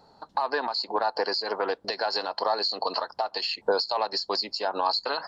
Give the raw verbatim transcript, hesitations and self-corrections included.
Avem asigurate rezervele de gaze naturale, sunt contractate și stau la dispoziția noastră.